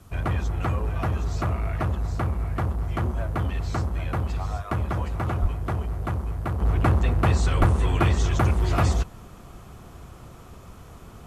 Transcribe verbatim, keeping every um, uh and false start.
There is no other side. You have missed the entire point. Would you think me so foolish as to trust